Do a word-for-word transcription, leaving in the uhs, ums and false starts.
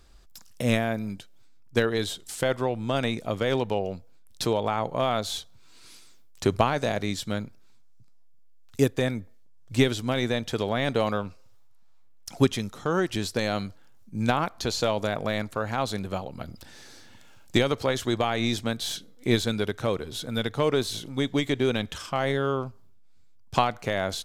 And there is federal money available to allow us to buy that easement. It then gives money then to the landowner, which encourages them not to sell that land for housing development. The other place we buy easements is in the Dakotas. In the Dakotas, we, we could do an entire podcast